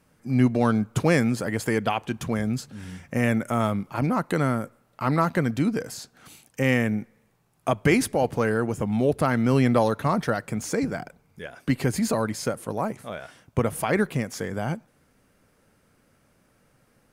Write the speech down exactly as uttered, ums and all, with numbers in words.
newborn twins. I guess they adopted twins, mm-hmm. and um, I'm not gonna I'm not gonna do this. And a baseball player with a multi-million dollar contract can say that, yeah, because he's already set for life. Oh yeah. But a fighter can't say that.